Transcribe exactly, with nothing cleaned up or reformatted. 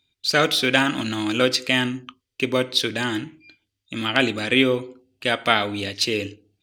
South Sudan onongo loc keken ki bot Sudan i mwaka alip aryo ki apar wiye acel.